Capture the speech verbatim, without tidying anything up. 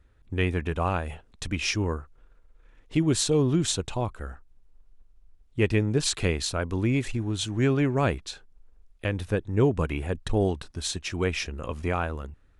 Neither did I, to be sure. He was so loose a talker. Yet in this case I believe he was really right, and that nobody had told the situation of the island.